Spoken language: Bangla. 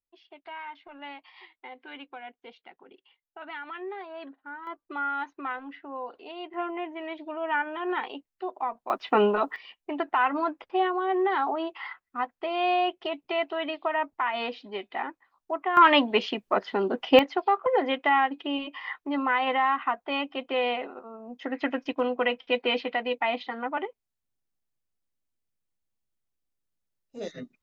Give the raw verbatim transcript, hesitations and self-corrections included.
সেটা আসলে আহ, তৈরি করার চেষ্টা করি। তবে আমার না এই ভাত মাছ মাংস এই ধরনের জিনিসগুলো রান্না না একটু অপছন্দ। কিন্তু তার মধ্যে আমার না ওই হাতে কেটে তৈরি করা পায়েস যেটা, ওটা অনেক বেশি পছন্দ। খেয়েছো কখনো যেটা আর কি, যে মায়েরা হাতে কেটে উম, ছোট ছোট চিকন করে কেটে সেটা দিয়ে পায়েস রান্না করে? হ্যাঁ,